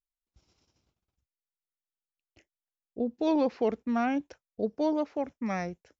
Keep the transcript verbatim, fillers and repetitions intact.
уполо фортнайт уполо фортнайт